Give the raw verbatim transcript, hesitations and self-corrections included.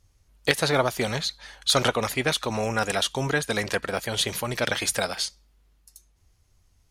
Estas grabaciones son reconocidas como una de las cumbres de la interpretación sinfónica registradas.